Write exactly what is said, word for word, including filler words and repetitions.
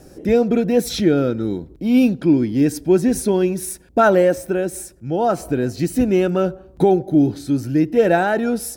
setembro deste ano e inclui exposições, palestras, mostras de cinema, concursos literários